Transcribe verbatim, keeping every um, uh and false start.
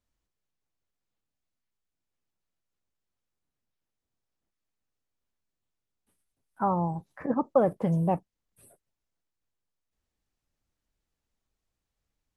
อ๋อคือเขาเปิดถึงแบบ